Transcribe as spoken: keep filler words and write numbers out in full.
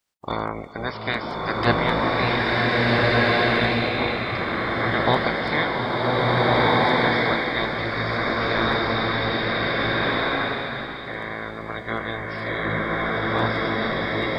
Uh, in this case, the W C voltage two. And I'm going to go into